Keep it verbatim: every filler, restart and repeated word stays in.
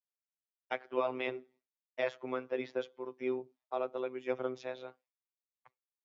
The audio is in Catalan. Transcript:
Actualment és comentarista esportiu a la televisió francesa.